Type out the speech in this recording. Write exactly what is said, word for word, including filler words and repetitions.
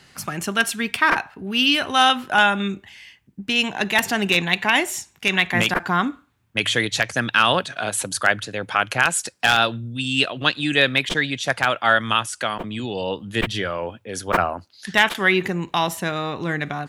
Explain. So let's recap. We love um, being a guest on the Game Night Guys, game night guys dot com. Make, make sure you check them out. Uh, subscribe to their podcast. Uh, we want you to make sure you check out our Moscow Mule video as well. That's where you can also learn about